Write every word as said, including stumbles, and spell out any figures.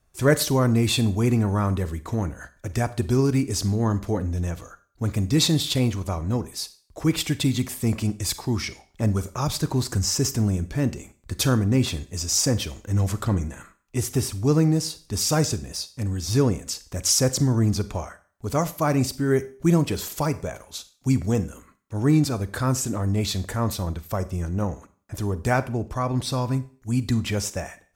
Threats to our nation waiting around every corner, adaptability is more important than ever. When conditions change without notice, quick strategic thinking is crucial, and with obstacles consistently impending, determination is essential in overcoming them. It's this willingness, decisiveness, and resilience that sets Marines apart. With our fighting spirit, we don't just fight battles, we win them. Marines are the constant our nation counts on to fight the unknown, and through adaptable problem solving, we do just that.